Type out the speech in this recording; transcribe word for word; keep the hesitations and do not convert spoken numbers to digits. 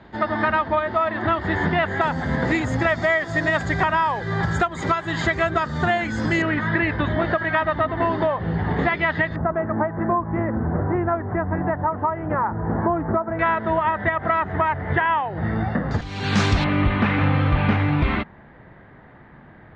Do canal Corredores, não se esqueça de inscrever-se neste canal. Estamos quase chegando a três mil inscritos. Muito obrigado a todo mundo. Segue a gente também no Facebook e não esqueça de deixar o joinha. Muito obrigado, até a próxima, tchau.